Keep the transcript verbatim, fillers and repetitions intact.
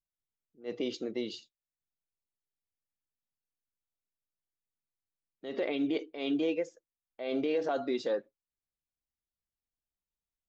नीतीश नीतीश। नहीं तो NDA NDA के एनडीए के साथ भी शायद।